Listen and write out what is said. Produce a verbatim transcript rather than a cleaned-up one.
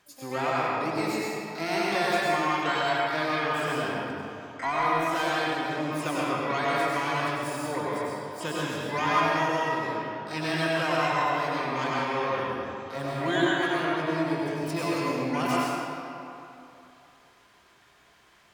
throughout the biggest and best mom draft ever presented. Our side includes some of the brightest minds in sports, such as Brian Mulligan and N F L Hall of Fame Mike Gordon, and we're going to bring the details of much